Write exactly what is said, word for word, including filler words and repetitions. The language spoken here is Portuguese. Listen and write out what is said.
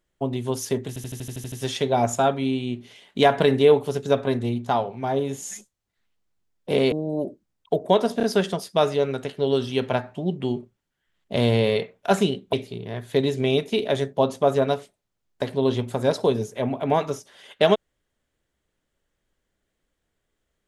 onde você precisa chegar, sabe? E, e aprender o que você precisa aprender e tal. Mas o quanto as pessoas estão se baseando na tecnologia para tudo, é, assim, é, felizmente a gente pode se basear na tecnologia para fazer as coisas. É uma, é uma das, é uma